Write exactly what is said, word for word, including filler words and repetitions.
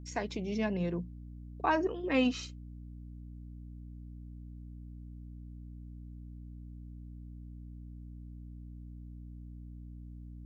sete de janeiro. Quase um mês.